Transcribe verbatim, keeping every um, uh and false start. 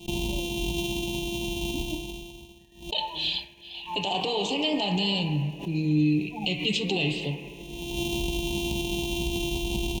나도 생각나는 그 에피소드가 있어.